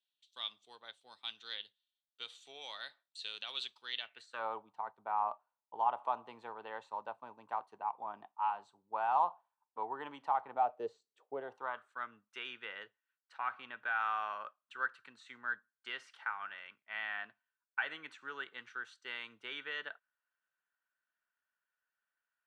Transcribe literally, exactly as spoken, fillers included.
from four by four hundred before. So that was a great episode. We talked about a lot of fun things over there. So I'll definitely link out to that one as well. But we're going to be talking about this Twitter thread from David talking about direct-to-consumer discounting. And I think it's really interesting. David,